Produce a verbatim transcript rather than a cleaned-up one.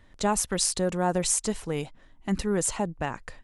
Jasper stood rather stiffly and threw his head back.